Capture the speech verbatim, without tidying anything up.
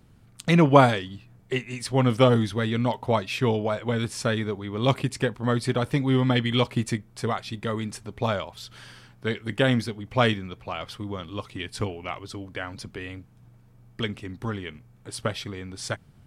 in a way, it, it's one of those where you're not quite sure wh- whether to say that we were lucky to get promoted. I think we were maybe lucky to, to actually go into the playoffs. The, the games that we played in the playoffs, we weren't lucky at all. That was all down to being blinking brilliant, especially in the second.